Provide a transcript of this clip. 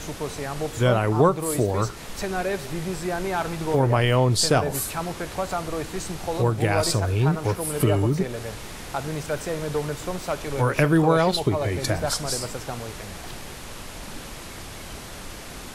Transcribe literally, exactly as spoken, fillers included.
that I work for, or my own self, or gasoline, or food, or everywhere else we pay taxes.